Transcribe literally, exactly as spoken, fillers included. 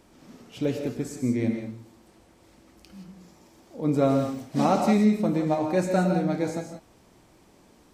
schlechte Pisten gehen. Unser Martin, von dem wir auch gestern, den wir gestern